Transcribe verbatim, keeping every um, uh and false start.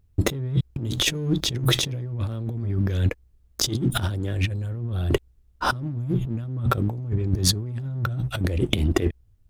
Entebbe nikyo kirikukirayo obuhangwa omu Uganda kiri aha nyanja Nalubaale hamwe n'amaka g'omwebembezi w'eihanga agari Entebbe.